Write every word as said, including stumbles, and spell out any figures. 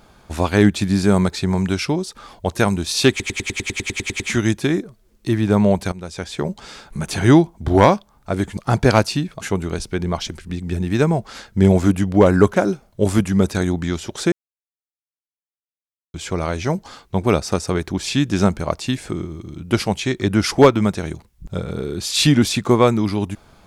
On va réutiliser un maximum de choses en termes de sécurité, évidemment en termes d'insertion, matériaux, bois, avec une impérative sur du respect des marchés publics bien évidemment, mais on veut du bois local, on veut du matériau biosourcé sur la région. Donc voilà, ça, ça va être aussi des impératifs euh, de chantier et de choix de matériaux. Euh, si le SICOVAN aujourd'hui